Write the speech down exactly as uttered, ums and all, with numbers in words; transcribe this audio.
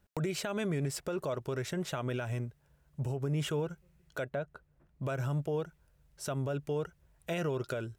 ओडिशा में municipal corporation शामिल आहिनि भोबनीशोर, कटक, बरहमपोर, संबलपोर ऐं रोरकल।